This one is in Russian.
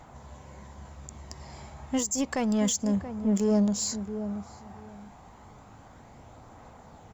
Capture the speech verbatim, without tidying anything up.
жди конечно венус